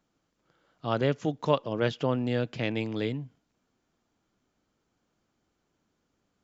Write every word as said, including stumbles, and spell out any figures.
are there food court or restaurant near Canning Lane